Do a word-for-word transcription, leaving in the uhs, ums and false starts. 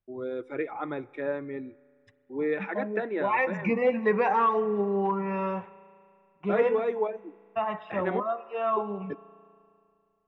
وفريق عمل كامل وحاجات تانية، وعايز فاهم؟ جريل بقى و ايوه جريل ايوه ايوه بتاعت احنا ممكن شوايه و